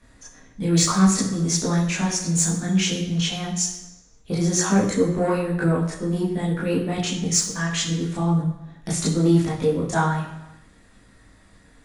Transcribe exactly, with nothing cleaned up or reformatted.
There is constantly this blind trust in some unshaken chance. It is as hard to a boy or girl to believe that a great wretchedness will actually befall them, as to believe that they will die.